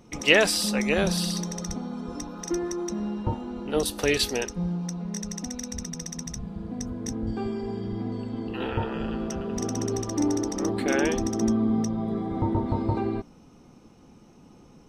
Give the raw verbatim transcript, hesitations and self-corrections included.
I guess, I guess. Nose placement. Uh, okay.